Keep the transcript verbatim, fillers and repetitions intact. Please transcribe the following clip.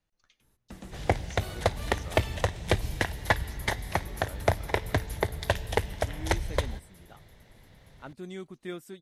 두세 개 먹습니다. 안토니오 구테우스